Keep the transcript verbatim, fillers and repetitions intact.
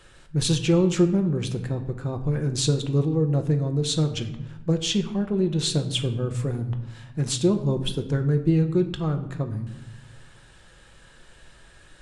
Missus Jones remembers the Kappa Kappa and says little or nothing on the subject, but she heartily dissents from her friend, and still hopes that there may be a good time coming.